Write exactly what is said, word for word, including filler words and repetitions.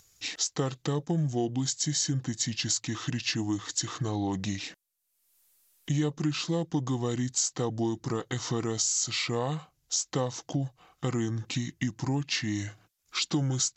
стартапом в области синтетических речевых технологий. Я пришла поговорить с тобой про эф эр эс США, ставку, рынки и прочее, что мы с